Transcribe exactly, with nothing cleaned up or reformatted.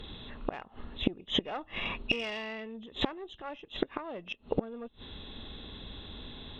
well, a few weeks ago, and some have scholarships for college. One of the most